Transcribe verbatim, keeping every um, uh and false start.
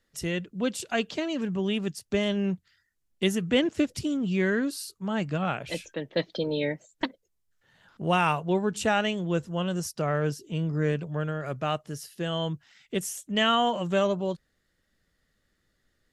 which I can't even believe it's been. Is it been fifteen years? My gosh. It's been fifteen years. Wow. Well, we're chatting with one of the stars, Ingrid Werner, about this film. It's now available